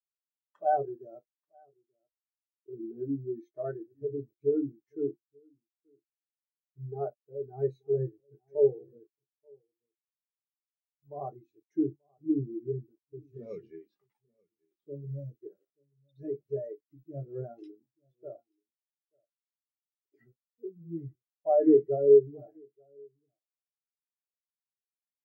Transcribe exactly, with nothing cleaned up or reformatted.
clouded up. And then we started heading German troops, not an isolated patrol, but bodies of troops moving into position. Oh, geez. So we had to zigzag to get around them and stuff. We finally got it.